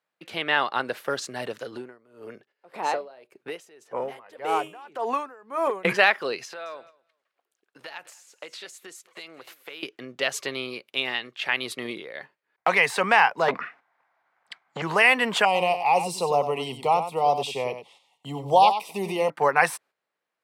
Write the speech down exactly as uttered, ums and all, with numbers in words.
It came out on the first night of the lunar moon. Okay. So, like, this is Oh, my God. Be. Not the lunar moon. Exactly. So, that's, it's just this thing with fate and destiny and Chinese New Year. Okay, so, Matt, like, you land in China as a celebrity. You've gone through all the shit. You walk through the airport, and I